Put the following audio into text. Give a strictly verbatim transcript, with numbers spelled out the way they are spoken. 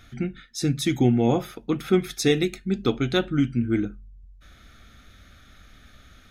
Blüten sind zygomorph und fünfzählig mit doppelter Blütenhülle.